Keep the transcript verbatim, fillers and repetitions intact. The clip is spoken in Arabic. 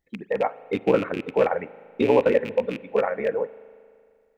اكيد بتتابع الكوره المحليه الكوره العالميه. ايه هو طريقك المفضل في الكوره العالميه اللي هو